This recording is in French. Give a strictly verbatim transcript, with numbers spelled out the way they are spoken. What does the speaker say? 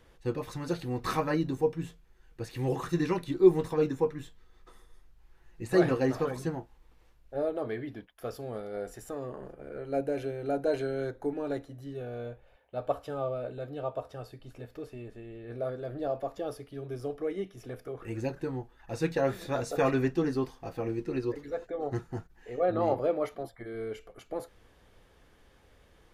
ça veut pas forcément dire qu'ils vont travailler deux fois plus. Parce qu'ils vont recruter des gens qui, eux, vont travailler deux fois plus. Et ça, ouais, ils ne le réalisent pas forcément. Ah, non, mais oui, de toute façon, euh, c'est ça. Hein. L'adage, l'adage commun là qui dit euh, l'avenir appartient à ceux qui se lèvent tôt, c'est, c'est, l'avenir appartient à ceux qui ont des employés qui se lèvent tôt. Exactement. À ceux qui arrivent à se faire lever tôt les autres. À faire lever tôt les autres. Exactement. Et ouais, non, mais... en vrai, moi, je pense que... Je, je pense